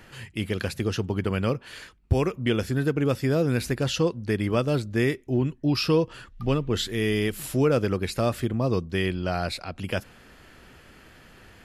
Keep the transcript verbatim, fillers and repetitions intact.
y que el castigo sea un poquito menor, por violaciones de privacidad, en este caso derivadas de un uso, bueno, pues eh, fuera de lo que estaba firmado de las aplicaciones